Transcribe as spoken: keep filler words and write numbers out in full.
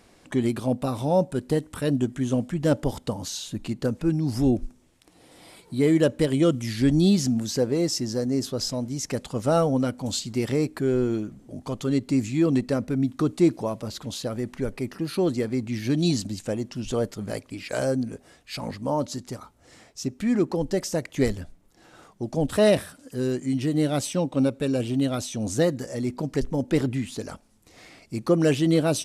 que les grands-parents peut-être prennent de plus en plus d'importance, ce qui est un peu nouveau. Il y a eu la période du jeunisme, vous savez, ces années soixante-dix quatre-vingts, on a considéré que bon, quand on était vieux, on était un peu mis de côté, quoi, parce qu'on ne servait plus à quelque chose. Il y avait du jeunisme, il fallait toujours être avec les jeunes, le changement, et cetera. Ce n'est plus le contexte actuel. Au contraire, euh, une génération qu'on appelle la génération Z, elle est complètement perdue, celle-là. Et comme la génération